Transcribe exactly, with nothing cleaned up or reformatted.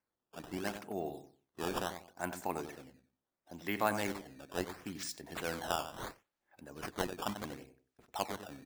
And he left all, rose up, and followed him. And Levi made him a great feast in his own house, and there was a great company of publicans